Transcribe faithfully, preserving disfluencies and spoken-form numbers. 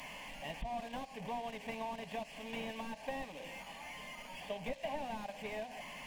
And it's hard enough to grow anything on it just for me and my family. So get the hell out of here